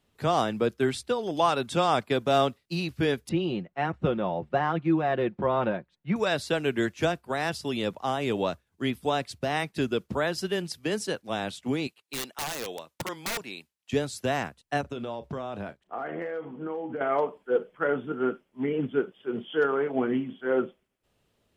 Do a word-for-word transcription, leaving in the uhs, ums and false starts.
con, but there's still a lot of talk about E fifteen, ethanol, value-added products. U S Senator Chuck Grassley of Iowa reflects back to the president's visit last week in Iowa, promoting just that, ethanol product. I have no doubt that President means it sincerely when he says